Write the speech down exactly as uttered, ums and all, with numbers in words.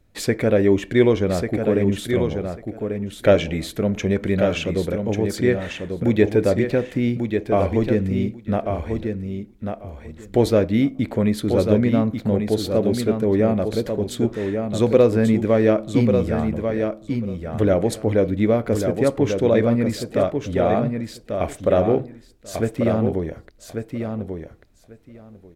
Sekara je už priložená ku koreňu stromov. Každý strom, čo neprináša dobré ovocie, bude teda vyťatý a hodený na oheň. V pozadí ikony sú za dominantnou postavou svätého Jána Predchodcu zobrazení dvaja iní Jánovi. Vľavo z pohľadu diváka svätý apoštol a evanjelista Ján a vpravo svätý Ján Vojak.